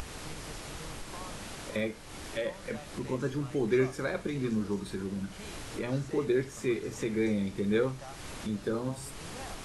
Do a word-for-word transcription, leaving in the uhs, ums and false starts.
É, é, é por conta de um poder que você vai aprender no jogo, você jogando. É um poder que você, você ganha, entendeu? Então